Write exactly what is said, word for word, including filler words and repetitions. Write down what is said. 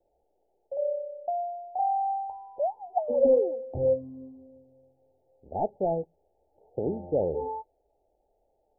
That's right. Three goes.